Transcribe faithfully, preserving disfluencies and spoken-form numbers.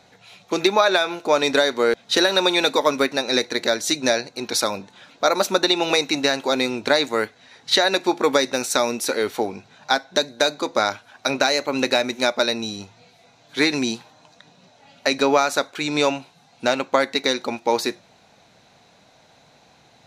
Kung di mo alam kung ano yung driver, siya lang naman yung nagko-convert ng electrical signal into sound. Para mas madali mong maintindihan kung ano yung driver, siya ang nagpo-provide ng sound sa earphone. At dagdag ko pa, ang diaphragm na gamit nga pala ni Realme ay gawa sa premium nanoparticle composite